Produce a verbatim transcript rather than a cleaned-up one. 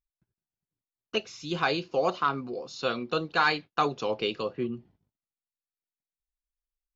的士喺火炭和尚敦街兜左幾個圈